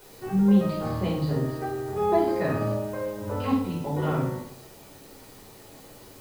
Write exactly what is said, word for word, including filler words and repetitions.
Meat centers. Biscuits. Cat people know.